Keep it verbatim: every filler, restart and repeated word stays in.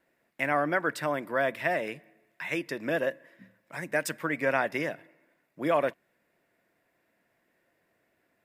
And I remember telling Greg, hey, I hate to admit it, but I think that's a pretty good idea. We ought to